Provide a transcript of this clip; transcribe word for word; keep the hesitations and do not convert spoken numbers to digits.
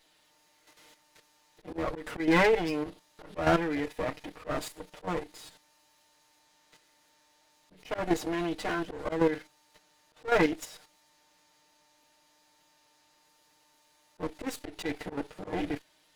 And what we're creating a battery effect across the plates. We've tried this many times with other plates. With this particular plate, if